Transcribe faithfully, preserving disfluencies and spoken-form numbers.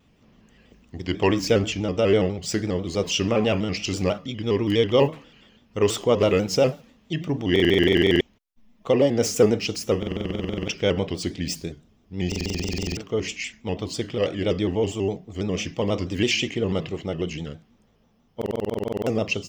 Gdy policjanci nadają sygnał do zatrzymania, mężczyzna ignoruje go, rozkłada ręce i próbuje. Kolejne sceny przedstawiają motocyklisty. Prędkość motocykla i radiowozu wynosi ponad dwieście kilometrów na godzinę. Scena przedstawia